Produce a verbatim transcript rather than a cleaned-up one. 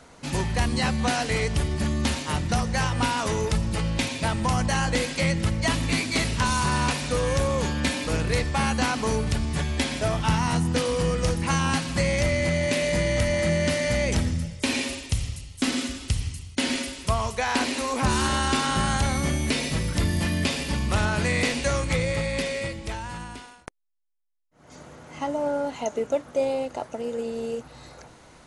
Bukannya pelit atau gak mau, gak modal dikit yang ingin aku beri padamu, doa setulus hati. Moga Tuhan melindungi kau. Halo, happy birthday Kak Prilly.